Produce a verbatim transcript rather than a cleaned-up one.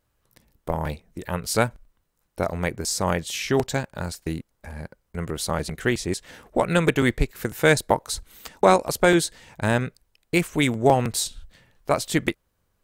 by the answer. That will make the sides shorter as the uh, number of sides increases. What number do we pick for the first box? Well, I suppose um, if we want, that's too big.